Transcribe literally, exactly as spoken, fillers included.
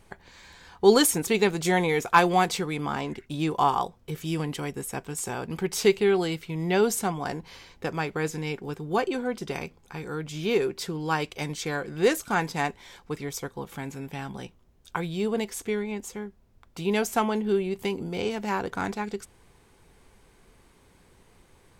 Well, listen, speaking of the Journeyers, I want to remind you all, if you enjoyed this episode, and particularly if you know someone that might resonate with what you heard today, I urge you to like and share this content with your circle of friends and family. Are you an experiencer? Do you know someone who you think may have had a contact experience?